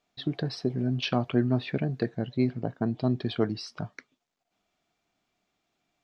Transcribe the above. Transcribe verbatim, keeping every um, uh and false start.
Risulta essere lanciato in una fiorente carriera da cantante solista.